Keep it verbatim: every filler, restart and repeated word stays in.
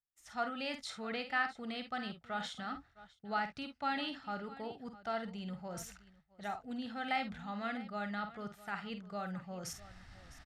छरुले छोडेका कुनै पनि प्रश्न वा टिप्पणीहरूको उत्तर दिनुहोस् र उनीहरूलाई भ्रमण गर्न प्रोत्साहित गर्नुहोस्।